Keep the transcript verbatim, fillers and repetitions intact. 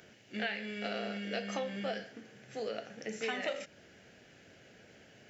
like uh the comfort food ah as in like